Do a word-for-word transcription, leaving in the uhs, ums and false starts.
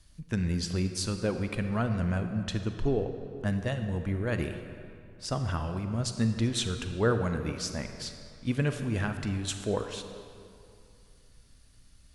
Then these lead so that we can run them out into the pool, and then we'll be ready. Somehow we must induce her to wear one of these things, even if we have to use force.